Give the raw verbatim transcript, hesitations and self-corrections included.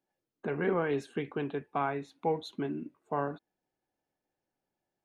The river is frequented by sportsmen for